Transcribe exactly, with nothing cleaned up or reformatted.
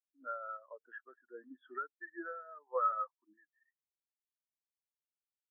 آتش‌بسی دائمی صورت بگیره و خونریزی.